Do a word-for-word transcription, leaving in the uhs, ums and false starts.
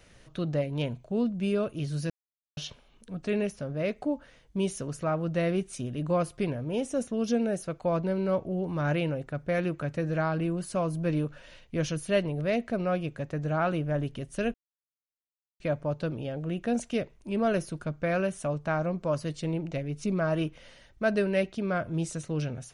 Tu da je njen kult bio izuzetno važan. U trinaestom veku misa u slavu Devici ili Gospina misa služena je svakodnevno u Marijinoj kapeli u katedrali u Salisburyu. Još od srednjeg veka mnoge katedrale i velike crkve, a potom i anglikanske, imale su kapele sa oltarom posvećenim Devici Mariji, mada je u nekima misa služena